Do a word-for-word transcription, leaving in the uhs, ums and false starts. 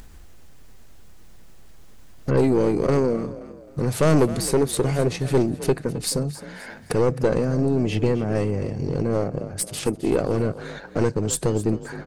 ايوه ايوه، انا انا فاهمك، بس انا بصراحه انا شايف الفكره نفسها كمبدأ يعني مش جاي معايا. يعني انا هستفاد ايه؟ او انا انا كمستخدم